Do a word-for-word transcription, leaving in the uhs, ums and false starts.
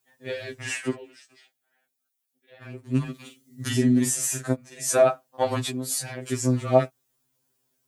Bizim birisi sıkıntıysa amacımız herkesin rahat